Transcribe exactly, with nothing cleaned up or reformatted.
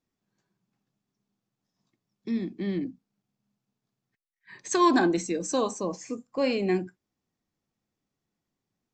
うんうん。そうなんですよ。そうそう。すっごいなんか